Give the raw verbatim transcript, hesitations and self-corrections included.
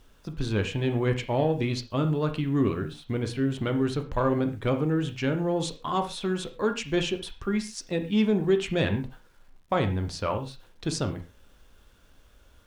The position in which all these unlucky rulers, ministers, members of parliament, governors, generals, officers, archbishops, priests, and even rich men find themselves to some extent.